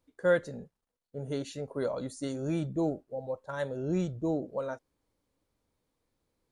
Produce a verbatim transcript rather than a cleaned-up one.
curtain in Haitian Creole. You say rideau one more time, rideau one last